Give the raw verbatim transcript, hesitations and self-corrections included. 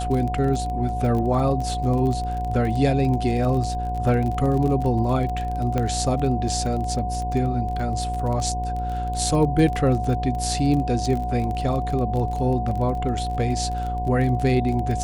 winters with their wild snows, their yelling gales, their interminable night, and their sudden descents of still intense frost, so bitter that it seemed as if the incalculable cold of outer space were invading this